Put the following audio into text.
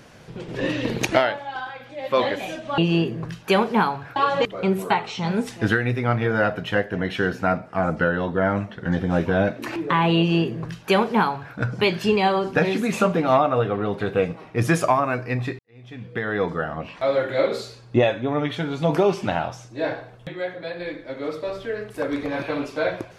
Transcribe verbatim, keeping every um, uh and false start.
Alright, focus. We don't know. Inspections. Is there anything on here that I have to check to make sure it's not on a burial ground or anything like that? I don't know, but you know, that should be something on a, like a realtor thing. Is this on an ancient, ancient burial ground? Are there ghosts? Yeah, you want to make sure there's no ghosts in the house. Yeah. Do you recommend a, a Ghostbuster that we can have come inspect?